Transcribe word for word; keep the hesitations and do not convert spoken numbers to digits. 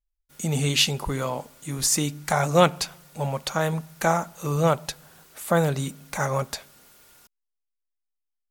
In Haitian Creole, you say quarante. One more time, quarante. Finally, quarante.